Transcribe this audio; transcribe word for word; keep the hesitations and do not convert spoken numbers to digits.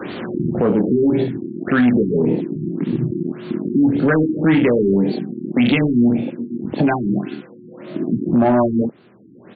for the great three days. These great three days, beginning tonight, tomorrow,